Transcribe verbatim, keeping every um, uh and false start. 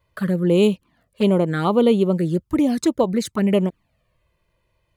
கடவுளே, என்னோட நாவல இவங்க எப்படியாச்சும் பப்ளிஷ் பண்ணிடணும்.